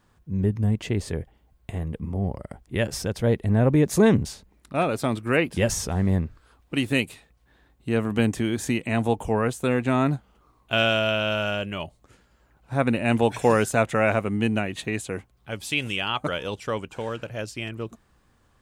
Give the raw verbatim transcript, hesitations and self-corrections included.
Midnight Chaser, and more. Yes, that's right. And that'll be at Slim's. Oh, that sounds great. Yes, I'm in. What do you think? You ever been to see Anvil Chorus there, John? Uh, no. I have an Anvil Chorus after I have a Midnight Chaser. I've seen the opera Il Trovatore that has the Anvil